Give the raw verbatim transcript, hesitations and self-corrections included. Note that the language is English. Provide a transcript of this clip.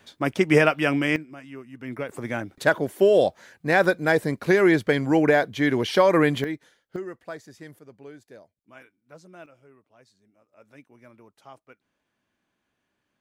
Mate, keep your head up, young man. Mate, you, you've been great for the game. Tackle four. Now that Nathan Cleary has been ruled out due to a shoulder injury, who replaces him for the Blues, Del? Mate, it doesn't matter who replaces him. I think we're going to do it tough, but